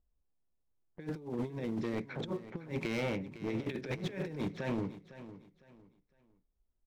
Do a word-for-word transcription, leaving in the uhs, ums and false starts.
그래서 우리는 이제 가족분에게 얘기를 또 해줘야 되는 입장이